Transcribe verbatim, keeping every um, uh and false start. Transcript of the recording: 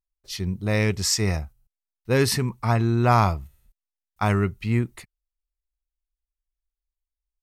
in Laodicea, those whom I love, I rebuke